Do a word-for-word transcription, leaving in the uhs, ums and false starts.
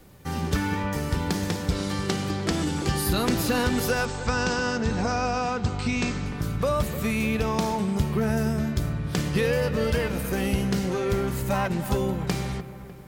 Sometimes I find it hard to keep both feet on the ground. Yeah, but everything worth fighting for